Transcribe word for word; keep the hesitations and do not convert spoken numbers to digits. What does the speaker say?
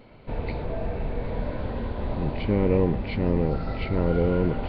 Machado, Machado, Machado,